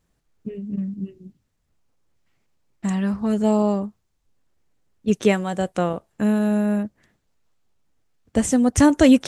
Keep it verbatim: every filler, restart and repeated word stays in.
うんうんうん。なるほど。雪山だと。うーん。私もちゃんと雪